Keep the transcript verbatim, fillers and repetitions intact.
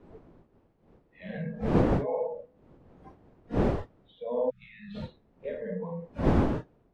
And there we go. So is everyone.